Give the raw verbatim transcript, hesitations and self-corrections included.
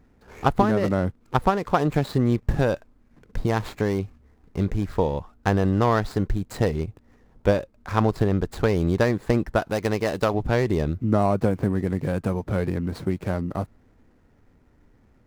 I find you never it. Know. I find it quite interesting. You put Piastri in P four and then Norris in P two, but Hamilton in between. You don't think that they're going to get a double podium? No, I don't think we're going to get a double podium this weekend. I